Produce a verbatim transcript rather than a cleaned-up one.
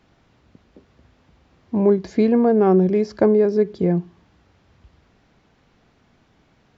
мультфильмы на английском языке